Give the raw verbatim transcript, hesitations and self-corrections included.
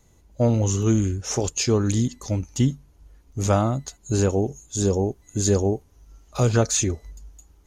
onze rue Forcioli-Conti, vingt, zéro zéro zéro, Ajaccio